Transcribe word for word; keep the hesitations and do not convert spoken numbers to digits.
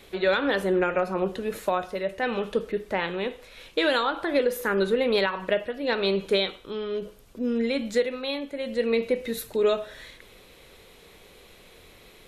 La videocamera sembra un rosa molto più forte, in realtà è molto più tenue, e una volta che lo stendo sulle mie labbra è praticamente mm, leggermente leggermente più scuro.